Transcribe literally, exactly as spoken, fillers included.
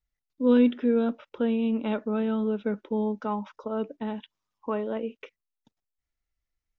Lloyd grew up playing at Royal Liverpool Golf Club at Hoylake.